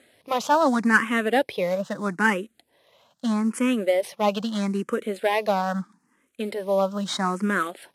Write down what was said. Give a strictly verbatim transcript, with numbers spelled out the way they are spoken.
Marcella would not have it up here if it would bite. And saying this, Raggedy Andy put his rag arm into the lovely shell's mouth.